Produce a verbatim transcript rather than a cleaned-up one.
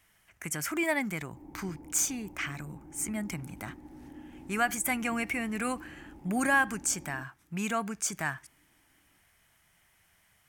그저 소리나는 대로 부치다로 쓰면 됩니다. 이와 비슷한 경우의 표현으로 몰아붙이다, 밀어붙이다,